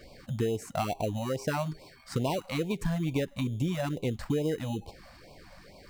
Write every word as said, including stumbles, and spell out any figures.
this uh, Aurora sound. So now every time you get a D M in Twitter, it will